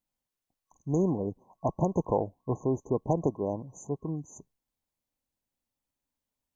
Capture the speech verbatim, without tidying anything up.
Namely, a pentacle refers to a pentagram circums